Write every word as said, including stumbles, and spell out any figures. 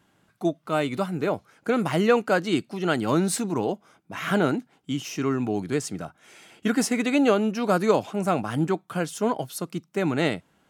작곡가이기도 한데요. 그는 말년까지 꾸준한 연습으로 많은 이슈를 모으기도 했습니다. 이렇게 세계적인 연주가도요, 항상 만족할 수는 없었기 때문에